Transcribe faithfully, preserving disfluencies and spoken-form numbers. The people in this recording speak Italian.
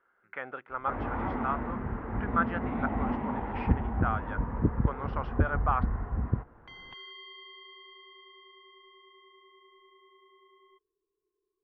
Kendrick Lamar c'era già stato, tu immaginati la corrispondente scena in Italia, con non so, Sfera Ebbasta.